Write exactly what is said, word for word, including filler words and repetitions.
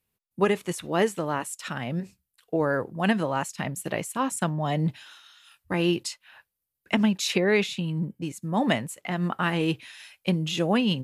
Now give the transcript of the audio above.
what if this was the last time or one of the last times that I saw someone, right? Am I cherishing these moments? Am I enjoying